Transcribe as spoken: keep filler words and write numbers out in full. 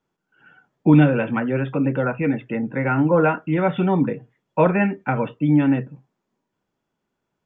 Una de las mayores condecoraciones que entrega Angola lleva su nombre: Orden Agostinho Neto.